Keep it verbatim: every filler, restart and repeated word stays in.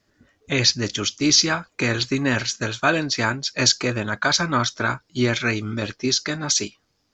És de justícia que els diners dels valencians es queden a casa nostra i es reinvertisquen ací.